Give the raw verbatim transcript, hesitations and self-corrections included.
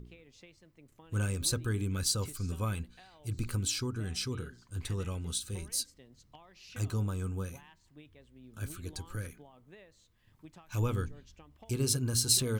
When I am separating myself from the vine, it becomes shorter and shorter until it almost fades. I go my own way. I forget to pray. However, it isn't necessarily